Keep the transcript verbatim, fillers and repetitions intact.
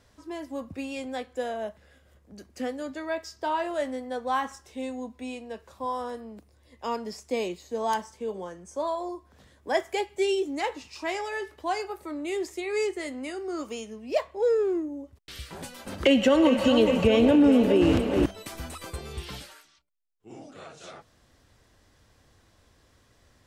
Would be in like the Nintendo Direct style, and then the last two will be in the con on the stage. The last two ones. So let's get these next trailers played with for new series and new movies. Yahoo! A Jungle King is getting a movie.